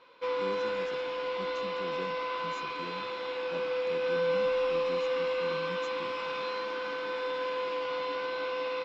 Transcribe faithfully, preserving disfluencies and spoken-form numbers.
Rosa has a children in Serbia, but they were not produced before the next decade.